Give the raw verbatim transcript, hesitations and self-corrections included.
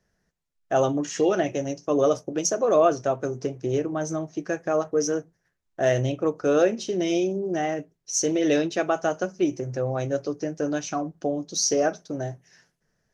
Ela murchou, né? Que nem tu falou, ela ficou bem saborosa e tal, pelo tempero, mas não fica aquela coisa é, nem crocante, nem, né, semelhante à batata frita. Então, ainda estou tentando achar um ponto certo, né?